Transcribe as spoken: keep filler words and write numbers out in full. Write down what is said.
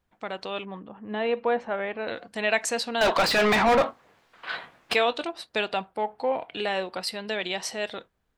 para todo el mundo. Nadie puede saber, tener acceso a una educación mejor que otros, pero tampoco la educación debería ser